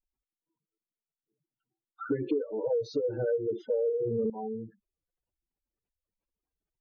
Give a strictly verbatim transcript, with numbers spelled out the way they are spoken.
Cricket also has a following among